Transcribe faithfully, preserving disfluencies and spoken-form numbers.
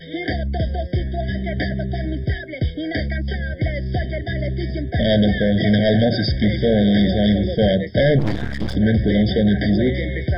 Ah, donc euh, généralement c'est ce qu'il fait, ils arrivent à faire après, c'est même que l'ancien épisode.